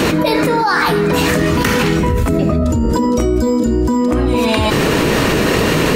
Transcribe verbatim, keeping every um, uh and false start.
It's white.